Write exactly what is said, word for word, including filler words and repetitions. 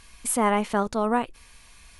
Said I felt alright.